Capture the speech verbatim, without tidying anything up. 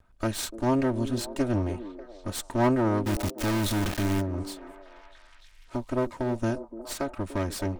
I squander what is given me, a squanderer with a thousand hands. How could I call that sacrificing?